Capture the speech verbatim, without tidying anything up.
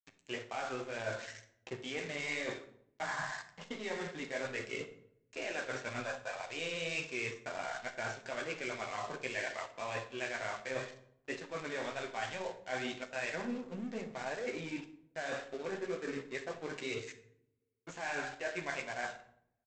¿Qué les pasa? O sea, ¿qué tiene? Ah, y ya me explicaron de que, que la persona la estaba bien, que estaba acá su cabal y que lo amarraba porque le agarraba, le agarraba pedo. De hecho, cuando le llevaban al baño, había, o sea, era un, un desmadre y, o sea, pobres de los de limpieza porque, o sea, ya te imaginarás.